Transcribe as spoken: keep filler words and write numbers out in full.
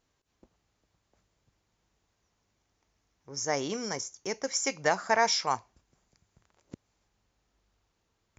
взаимность это всегда хорошо